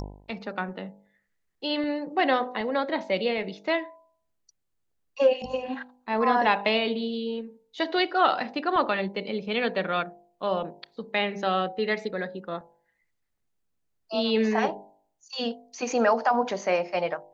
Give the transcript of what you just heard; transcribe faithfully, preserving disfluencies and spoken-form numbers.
Es chocante. Y mm, bueno, ¿alguna otra serie viste? Eh, ¿Alguna ay, otra peli? Yo estoy, co- estoy como con el, te- el género terror o suspenso, thriller psicológico. Y ¿sabes? mm, Sí, sí, sí, me gusta mucho ese género.